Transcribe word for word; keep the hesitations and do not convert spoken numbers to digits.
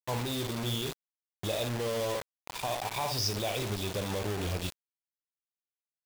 مية بالمية لأنه حافظ اللعيبة اللي دمروني هذيك